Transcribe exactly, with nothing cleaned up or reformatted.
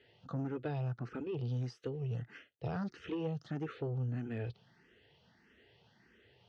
kommer att bära på familjehistorier där allt fler traditioner möts.